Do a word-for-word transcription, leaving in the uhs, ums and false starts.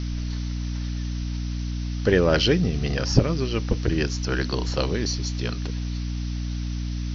В приложении меня сразу же поприветствовали голосовые ассистенты.